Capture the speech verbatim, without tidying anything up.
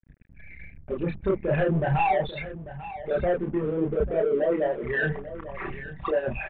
I just took the head in the house. I thought there'd be a little bit better light out here. So